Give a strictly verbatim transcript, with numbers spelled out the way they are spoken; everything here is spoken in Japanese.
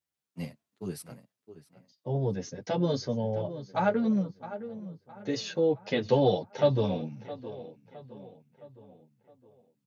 ね、どうですかね。どうですかね。そうですね。多分その、あるんでしょうけど、多分、